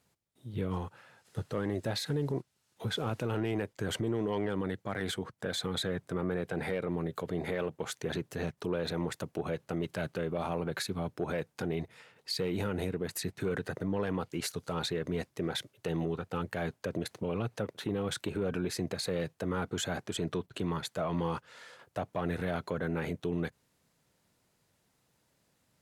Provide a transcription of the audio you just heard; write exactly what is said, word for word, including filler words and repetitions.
Joo, no toi niin tässä niin kuin voisi ajatella niin, että jos minun ongelmani parisuhteessa on se, että mä menetän hermoni kovin helposti ja sitten se tulee semmoista puhetta, mitätöivää, halveksivaa puhetta, niin se ei ihan hirveästi sit hyödytä, että me molemmat istutaan siihen miettimässä, miten muutetaan käyttäytymistä. Voi olla, että siinä olisikin hyödyllisintä se, että mä pysähtyisin tutkimaan sitä omaa tapaani reagoida näihin tunne